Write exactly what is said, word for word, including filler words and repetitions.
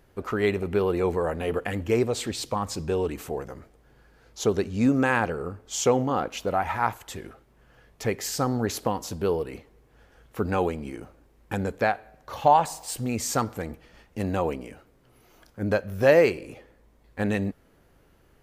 a creative ability over our neighbor and gave us responsibility for them, so that you matter so much that I have to take some responsibility for knowing you, and that that costs me something in knowing you, and that they, and in